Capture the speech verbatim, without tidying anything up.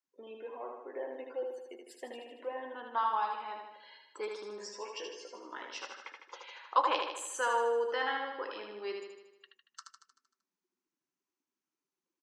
maybe hard for them because it's a new brand and now I have taken the swatches on my shirt. Okay, so then I will go in with